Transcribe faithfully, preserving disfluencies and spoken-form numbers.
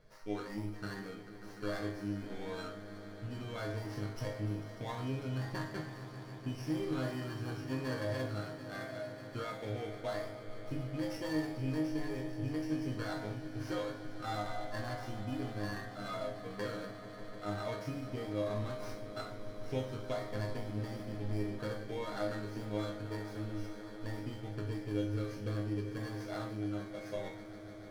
or include gratitude or utilization of technique. Swallowing. He seemed like he was just in there to headhunt throughout the whole fight. He mixed in, he mixed in, he mixed into grappling for sure, uh, and actually beat him in uh, for good. Uh, Ortiz gave a much uh, closer fight than I think many people gave credit for. I remember seeing one of the predictions. Many people predicted that it was going to be the finish. I don't even know if I saw